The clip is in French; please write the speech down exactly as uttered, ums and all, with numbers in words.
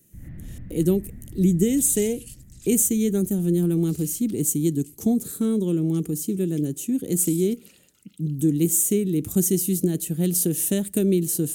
Et donc, l'idée, c'est essayer d'intervenir le moins possible, essayer de contraindre le moins possible la nature, essayer de laisser les processus naturels se faire comme ils se